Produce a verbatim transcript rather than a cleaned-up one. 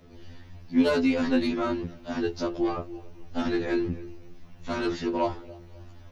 ينادي أهل الإيمان، أهل التقوى، أهل العلم، أهل الخبرة،